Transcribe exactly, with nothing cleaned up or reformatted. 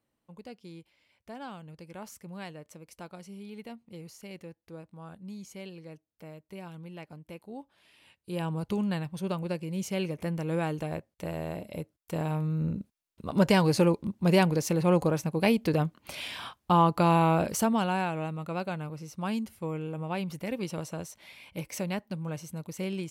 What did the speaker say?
on kuidagi, täna on kuidagi raske mõelda, et see võiks tagasi hiilida ja just seetõttu, et ma nii selgelt tean, millega on tegu ja ma tunnen, et ma suudan kuidagi nii selgelt endale öelda, et, et ähm, ma tean, kuidas, olu, ma tean, kuidas selles olukorras nagu käituda, aga samal ajal olen ma ka väga nagu siis mindful oma vaimse tervise osas, ehk see on jätnud mulle siis nagu sellise